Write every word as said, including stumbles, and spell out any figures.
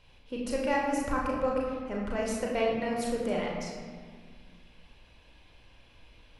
He took out his pocketbook and placed the banknotes within it.